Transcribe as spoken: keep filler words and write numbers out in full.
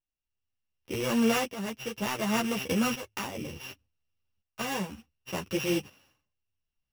Die jungen Leute heutzutage haben es immer so eilig. »Ah«, sagte sie,